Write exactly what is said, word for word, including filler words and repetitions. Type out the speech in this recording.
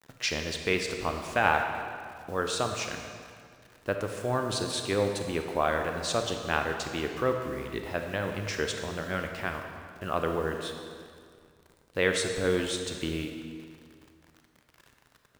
Action is based upon the fact, or assumption, that the forms of skill to be acquired and the subject matter to be appropriated have no interest on their own account. In other words, they are supposed to be